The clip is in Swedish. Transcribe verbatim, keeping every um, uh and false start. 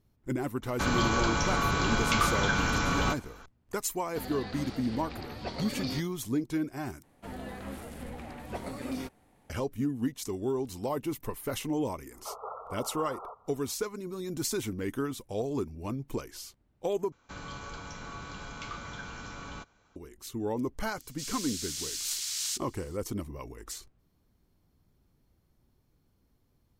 And advertising on the wrong platform doesn't sell B two B either. That's why if you're a B two B marketer, you should use LinkedIn Ads. Help you reach the world's largest professional audience. That's right. Over seventy million decision makers all in one place. All the wigs who are on the path to becoming bigwigs. Okay, that's enough about wigs.